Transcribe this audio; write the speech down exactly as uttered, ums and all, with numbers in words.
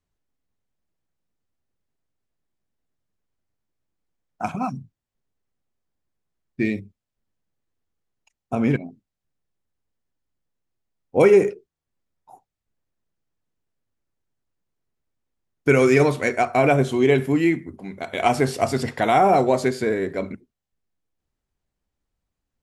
Ajá, sí. Ah, mira. Oye, pero digamos, eh, ha- hablas de subir el Fuji, ¿haces, haces escalada o haces... eh, cam-